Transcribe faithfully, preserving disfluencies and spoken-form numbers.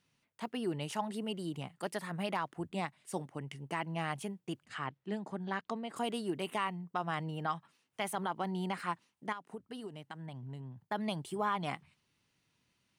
ถ้าไปอยู่ในช่องที่ไม่ดีเนี่ยก็จะทำให้ดาวพุธเนี่ยส่งผลถึงการงานเช่นติดขัดเรื่องคนรักก็ไม่ค่อยได้อยู่ด้วยกันประมาณนี้เนาะแต่สำหรับวันนี้นะคะดาวพุธไปอยู่ในตำแหน่งนึงตำแหน่งที่ว่าเนี่ย